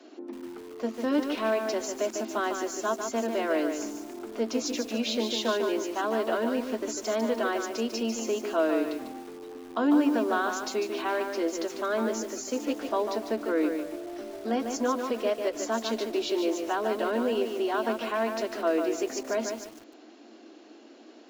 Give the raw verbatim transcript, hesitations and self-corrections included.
The third character specifies a subset of errors. The distribution shown is valid only for the standardized D T C code. Only the last two characters define the specific fault of the group. Let's not forget that such a division is valid only if the other character code is expressed